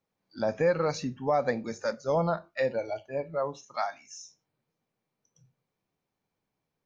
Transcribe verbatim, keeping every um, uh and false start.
La terra situata in questa zona era la Terra Australis.